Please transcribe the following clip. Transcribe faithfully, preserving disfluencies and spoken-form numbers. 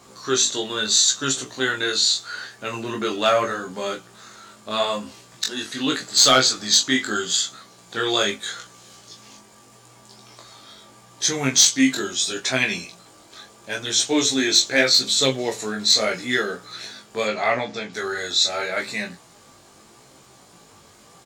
crystalness, crystal clearness, and a little bit louder. But um, if you look at the size of these speakers, they're like two inch speakers. They're tiny, and there's supposedly a passive subwoofer inside here, but I don't think there is. I, I can't